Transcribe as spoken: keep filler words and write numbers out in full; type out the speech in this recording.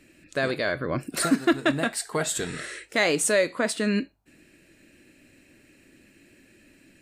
There we go, everyone. So the, the next question. Okay, so question...